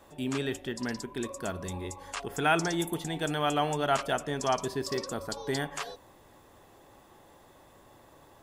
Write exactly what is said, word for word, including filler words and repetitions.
Email statement पे click कर देंगे। तो फिलहाल मैं ये कुछ नहीं करने वाला हूँ, अगर आप चाहते हैं तो आप इसे सेव कर सकते हैं।